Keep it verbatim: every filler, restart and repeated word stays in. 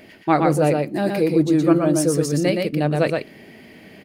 Mark was like, okay, would you run around Silverstone naked? And I was like,